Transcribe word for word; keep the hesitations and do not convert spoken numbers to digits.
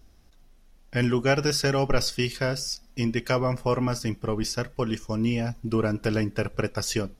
En lugar de ser obras fijas, indicaban formas de improvisar polifonía durante la interpretación.